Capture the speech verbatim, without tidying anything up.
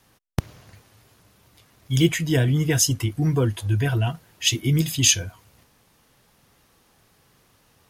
Il étudia à l'université Humboldt de Berlin chez Emil Fischer.